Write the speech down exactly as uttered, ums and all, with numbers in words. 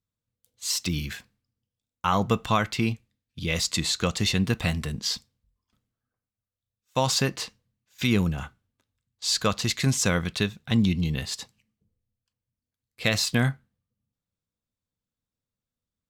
Steve. Alba Party, yes to Scottish independence. Fawcett, Fiona. Scottish Conservative and Unionist. Kestner.